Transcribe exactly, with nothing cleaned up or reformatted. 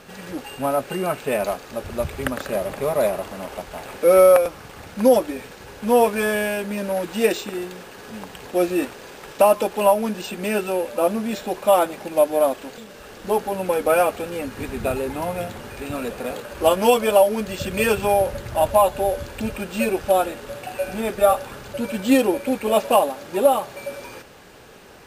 Ma la prima sera, la, la prima sera, che ora era quando ho attaccato? Uh, nove, nove minus dieci mm. così. Stato până la undici e mezzo, dar nu visto cani cum lavorato. Dopo non mai baiato niente. Quindi dalle nove fino alle tre? La nove, la undici e mezzo ha fatto tutto il giro fare, nebbia, tutto il giro, tutta la stalla, di là.